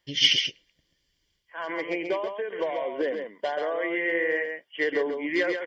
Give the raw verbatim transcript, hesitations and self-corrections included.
تمهیدات لازم برای جلوگیری از